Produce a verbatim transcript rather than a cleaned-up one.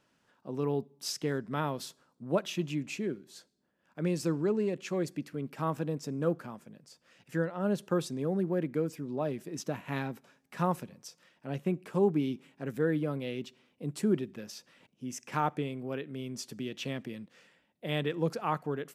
a little scared mouse, what should you choose? I mean, is there really a choice between confidence and no confidence? If you're an honest person, the only way to go through life is to have confidence. And I think Kobe, at a very young age, intuited this. He's copying what it means to be a champion. And it looks awkward at